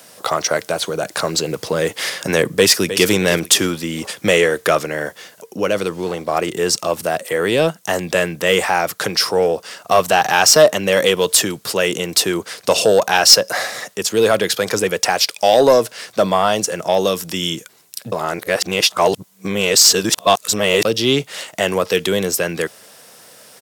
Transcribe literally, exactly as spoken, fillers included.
contract. That's where that comes into play. And they're basically, basically giving them to the mayor, governor, whatever the ruling body is of that area, and then they have control of that asset, and they're able to play into the whole asset. It's really hard to explain because they've attached all of the mines and all of the and what they're doing is then they're